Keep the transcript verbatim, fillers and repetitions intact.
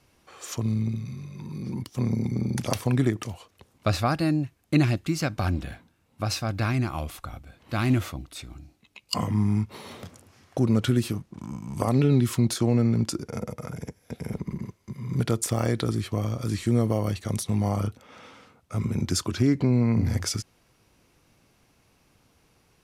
von, von, davon gelebt auch. Was war denn innerhalb dieser Bande, was war deine Aufgabe, deine Funktion? Ähm, gut, natürlich wandeln die Funktionen im, äh, mit der Zeit. Also ich war, als ich jünger war, war ich ganz normal ähm, in Diskotheken, Ecstasy.